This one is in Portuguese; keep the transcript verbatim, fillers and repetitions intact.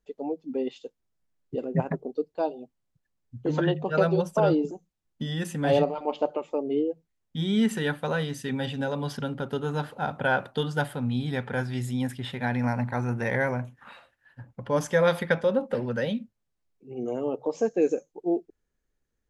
fica muito besta. E ela guarda com todo carinho. Então, Principalmente imagina porque é ela de outro mostrando. país, né? Isso, Aí ela imagina. vai mostrar pra família. Isso, eu ia falar isso. Imagina ela mostrando para todas para todos da família, para as vizinhas que chegarem lá na casa dela. Aposto que ela fica toda toda, hein? Não, é com certeza.